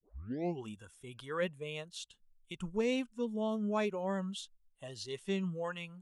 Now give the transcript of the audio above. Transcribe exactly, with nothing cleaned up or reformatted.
Slowly the figure advanced. It waved the long white arms as if in warning.